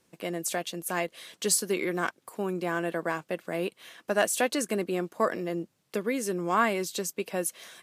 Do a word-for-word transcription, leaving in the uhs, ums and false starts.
in and stretch inside, just so that you're not cooling down at a rapid rate. But that stretch is going to be important, and the reason why is just because